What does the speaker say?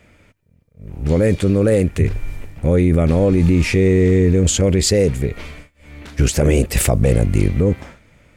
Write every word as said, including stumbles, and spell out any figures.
volente o nolente, poi Vanoli dice non so riserve, giustamente fa bene a dirlo,